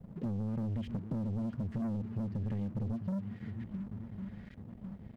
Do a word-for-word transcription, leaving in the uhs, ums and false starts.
en waarom ligt het onderweg van vrienden glutenvrije producten?